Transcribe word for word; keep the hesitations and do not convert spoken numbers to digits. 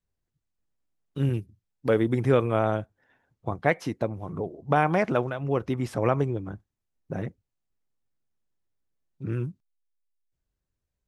Ừ. Bởi vì bình thường à, khoảng cách chỉ tầm khoảng độ ba mét là ông đã mua được tivi sáu mươi lăm inch rồi mà. Đấy. Ừ.